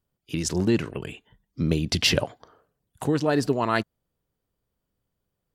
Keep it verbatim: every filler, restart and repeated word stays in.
It is literally made to chill. Coors Light is the one I